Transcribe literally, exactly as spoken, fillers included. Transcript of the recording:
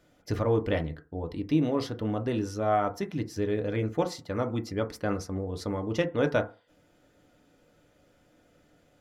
цифровой пряник. Вот. И ты можешь эту модель зациклить, зареинфорсить, она будет тебя постоянно само, самообучать, но это